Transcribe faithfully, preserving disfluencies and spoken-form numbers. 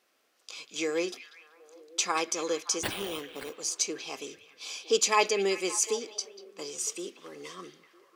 Yuri tried to lift his hand, but it was too heavy. He tried to move his feet, but his feet were numb.